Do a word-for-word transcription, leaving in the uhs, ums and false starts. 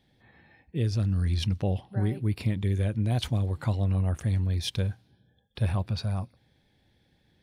is unreasonable. Right. We we can't do that, and that's why we're calling on our families to to help us out.